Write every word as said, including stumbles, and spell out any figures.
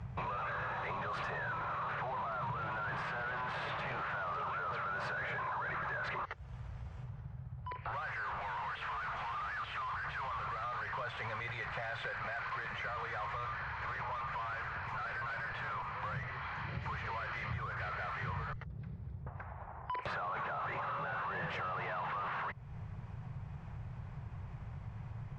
Angels ten, four mile blue nine sevens, two thousand rounds for the section. Ready for tasking. Roger, Warhorse five one, I have Stalker two on the ground requesting immediate cast at map grid Charlie Alpha, three one five, niner niner two, break. Push to I V Buick, I'll copy, over. Solid copy, map grid Charlie Alpha.